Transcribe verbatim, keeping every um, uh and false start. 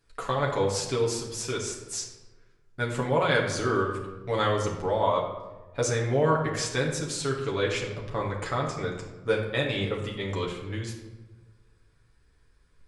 Chronicle still subsists, and from what I observed when I was abroad, has a more extensive circulation upon the continent than any of the English news.